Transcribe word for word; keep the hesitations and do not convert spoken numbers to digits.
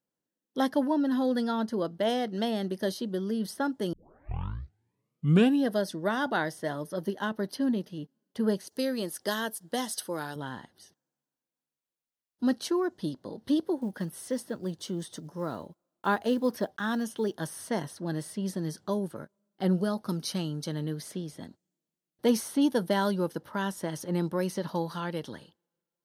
Like a woman holding on to a bad man because she believes something. Many of us rob ourselves of the opportunity to experience God's best for our lives. Mature people, people who consistently choose to grow, are able to honestly assess when a season is over and welcome change in a new season. They see the value of the process and embrace it wholeheartedly.